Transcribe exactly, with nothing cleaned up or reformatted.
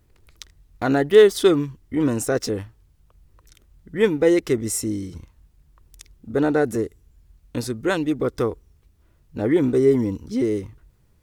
Anadwo som wim nsakyer. Wim bɛyɛ kebisii. Benada dze, nsu bran bi bɔtɔ. Na wim bɛyɛ nwin yie.